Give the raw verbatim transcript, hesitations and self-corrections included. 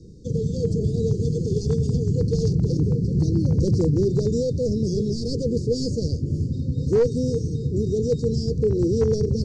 देखिए निर्दलीय तो हम हमारा जो विश्वास है जो कि निर्दलीय चुनाव तो नहीं लड़ना